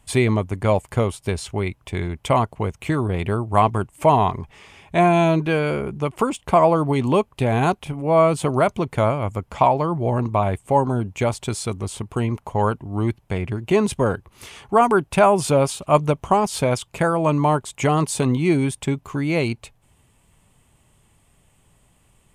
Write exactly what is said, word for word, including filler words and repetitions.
Museum of the Gulf Coast this week to talk with curator Robert Fong. And uh, the first collar we looked at was a replica of a collar worn by former Justice of the Supreme Court Ruth Bader Ginsburg. Robert tells us of the process Carolyn Marks Johnson used to create